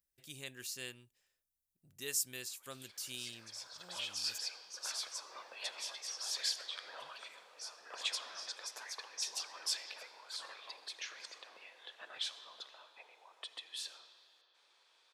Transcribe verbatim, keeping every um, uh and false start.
Mikey Henderson dismissed from the team. Um,